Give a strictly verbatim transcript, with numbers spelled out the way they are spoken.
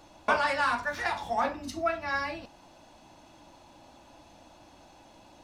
อะไรล่ะก็แค่ขอให้มึงช่วยไง